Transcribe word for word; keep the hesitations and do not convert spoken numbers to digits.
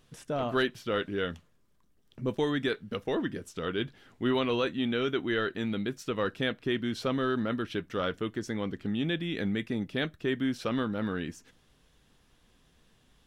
start. A great start here. Before we get before we get started, we want to let you know that we are in the midst of our Camp Keibu Summer Membership Drive, focusing on the community and making Camp Keibu summer memories.